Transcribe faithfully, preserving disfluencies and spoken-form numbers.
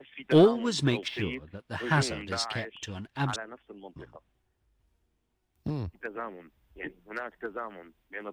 Always make sure that the hazard is kept to an absolute minimum.